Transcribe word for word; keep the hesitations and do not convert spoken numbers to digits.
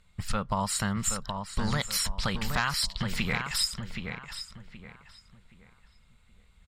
Football Sims, Football Sims Blitz, played Fast and Furious.